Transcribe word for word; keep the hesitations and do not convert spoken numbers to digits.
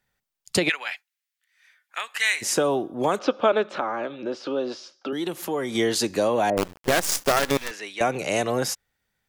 Take it away. Okay, so once upon a time, this was three to four years ago, I just started as a young analyst